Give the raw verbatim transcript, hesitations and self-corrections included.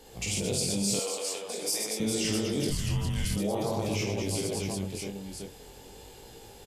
consciousness, and so I think the same thing is true of music. More computational music, music.